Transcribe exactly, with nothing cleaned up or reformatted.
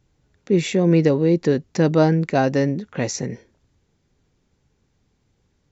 please show me the way to Teban Garden Crescent